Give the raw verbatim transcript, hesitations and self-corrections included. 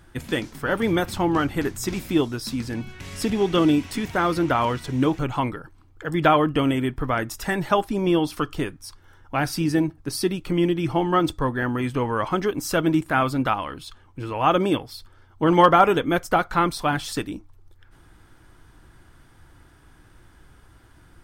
You think, for every Mets home run hit at Citi Field this season, Citi will donate two thousand dollars to No Kid Hunger. Every dollar donated provides ten healthy meals for kids. Last season, the Citi Community Home Runs program raised over one hundred seventy thousand dollars, which is a lot of meals. Learn more about it at Mets dot com slash Citi.